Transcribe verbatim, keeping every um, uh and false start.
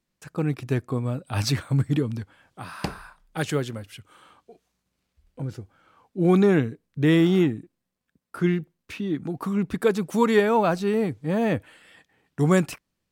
사건을 기대했건만 아직 아무 일이 없네요. 아, 아쉬워하지 마십시오. 하면서 오늘, 내일 글피, 뭐 그 글피까지 구월이에요. 아직. 예. 로맨틱